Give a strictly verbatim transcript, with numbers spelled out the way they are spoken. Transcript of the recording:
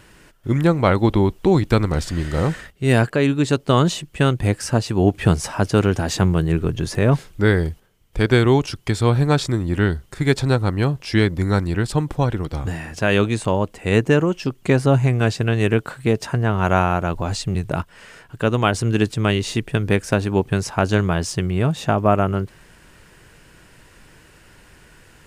음력 말고도 또 있다는 말씀인가요? 예, 아까 읽으셨던 시편 백사십오 편 사 절을 다시 한번 읽어주세요. 네, 대대로 주께서 행하시는 일을 크게 찬양하며 주의 능한 일을 선포하리로다. 네, 자 여기서 대대로 주께서 행하시는 일을 크게 찬양하라라고 하십니다. 아까도 말씀드렸지만 이 시편 백사십오 편 사 절 말씀이요, 샤바라는